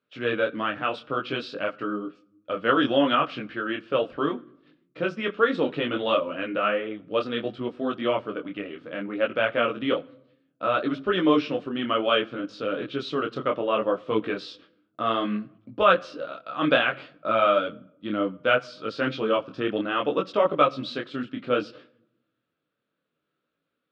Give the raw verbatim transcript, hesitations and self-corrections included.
yesterday that my house purchase, after a very long option period, fell through because the appraisal came in low and I wasn't able to afford the offer that we gave, and we had to back out of the deal. Uh, it was pretty emotional for me and my wife, and it's uh, it just sort of took up a lot of our focus. Um, but uh, I'm back. Uh, you know, that's essentially off the table now. But let's talk about some Sixers, because